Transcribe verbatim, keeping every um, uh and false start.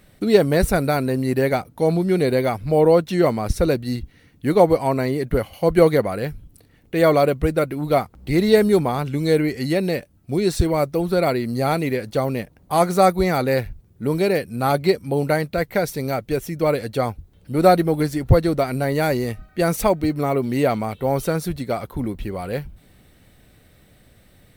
သူ့ရဲ့မဲဆန္ဒနယ်မြေတွေကကော်မူးမြို့နယ်တွေကမှော်တော်ကြီးရွာမှာဆက်လက်ပြီးရွေးကောက်ပွဲအောင်နိုင်ရေးအတွက်ဟောပြောခဲ့ပါတယ်။တက်ရောက်လာတဲ့ပရိသတ်တဦးကဒေဒီရဲမြို့မှာလူငယ်တွေအရက်နဲ့မွေးစေဝါသုံးစွဲတာတွေများနေတဲ့အကြောင်းနဲ့အားကစားကွင်းဟာလည်းလွန်ခဲ့တဲ့နာဂစ်မုန်တိုင်းတိုက်ခတ်စဉ်ကပျက်စီးသွားတဲ့အကြောင်းမြို့သားဒီမိုကရေစီအဖွဲ့ချုပ်သားအနိုင်ရရင်ပြန်ဆောက်ပေးမလားလို့မေးရမှာဒေါ်အောင်ဆန်းစုကြည်ကအခုလိုဖြေပါတယ်။